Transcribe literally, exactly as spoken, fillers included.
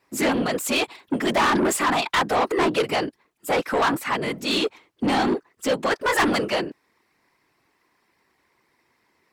जों मोनसे गोदान मोसानाय आदब नागिरगोन जायखौ आं सानो दि नों जोबोद मोजां मोनगोन